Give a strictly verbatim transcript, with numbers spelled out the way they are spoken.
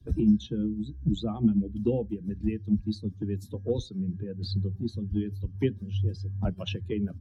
In če vzamemo obdobje med letom tisoč devetsto oseminpetdeset do tisoč devetsto petinšestdeset ali pa še kaj naprej,